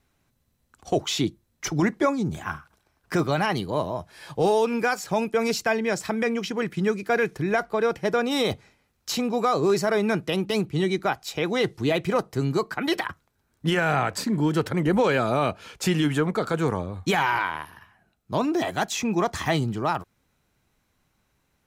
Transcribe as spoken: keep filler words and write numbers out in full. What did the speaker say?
혹시 죽을 병이냐? 그건 아니고 온갖 성병에 시달리며 삼백육십 일 비뇨기과를 들락거려 대더니 친구가 의사로 있는 땡땡 비뇨기과 최고의 브이아이피로 등극합니다. 야, 친구 좋다는 게 뭐야? 진료비 좀 깎아줘라. 야, 넌 내가 친구라 다행인 줄 알아.